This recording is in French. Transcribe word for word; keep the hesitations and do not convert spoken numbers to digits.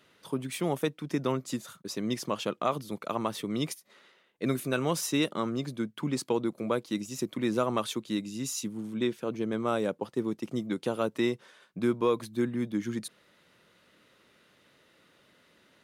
Introduction, en fait, tout est dans le titre. C'est Mixed Martial Arts, donc arts martiaux mixtes. Et donc finalement, c'est un mix de tous les sports de combat qui existent et tous les arts martiaux qui existent. Si vous voulez faire du M M A et apporter vos techniques de karaté, de boxe, de lutte, de jiu-jitsu,